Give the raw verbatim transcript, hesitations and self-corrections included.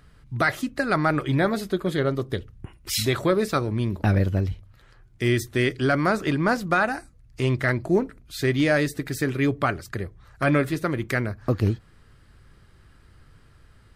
bajita la mano, y nada más estoy considerando hotel, de jueves a domingo. A ver, dale. Este, la más, el más vara en Cancún sería este que es el Río Palace, creo. Ah, no, el Fiesta Americana. Ok.